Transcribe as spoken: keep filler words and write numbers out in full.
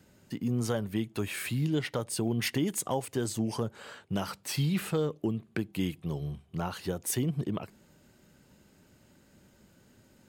die ihn seinen Weg durch viele Stationen stets auf der Suche nach Tiefe und Begegnung. Nach Jahrzehnten im